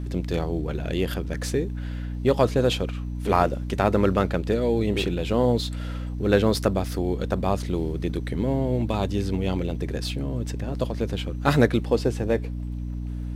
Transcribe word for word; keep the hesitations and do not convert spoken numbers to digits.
نتاعو ولا ياخذ اكسي يقعد ثلاثة اشهر في العاده كي تعدم البنك نتاعو يمشي للاجونس والاجونس تبعثوا تبعث له دي دوكيومون ومن بعد يلزم يعمل انتغراسيون ايتترا تاخذ ثلاثة اشهر. احنا كل البروسيس هذاك